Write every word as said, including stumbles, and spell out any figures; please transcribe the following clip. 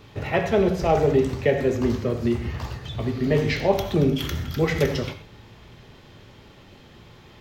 hetvenöt százalék kedvezményt adni, amit mi meg is adtunk, most meg csak